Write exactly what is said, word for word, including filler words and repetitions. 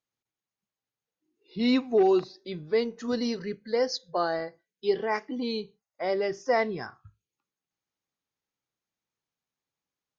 He was eventually replaced by Irakli Alesania.